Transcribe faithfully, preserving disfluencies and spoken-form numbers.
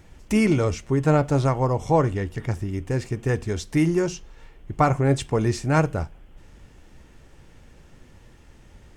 Τήλος που ήταν από τα Ζαγοροχώρια και καθηγητές και τέτοιο. Στήλιος, υπάρχουν έτσι πολλοί στην Άρτα?